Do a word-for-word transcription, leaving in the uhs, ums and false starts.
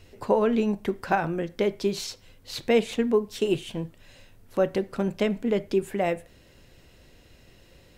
Calling to Carmel, that is special vocation for the contemplative life.